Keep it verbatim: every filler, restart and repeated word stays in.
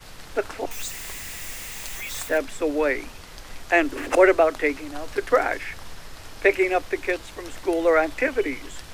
the close three steps away. And what about taking out the trash? Picking up the kids from school or activities?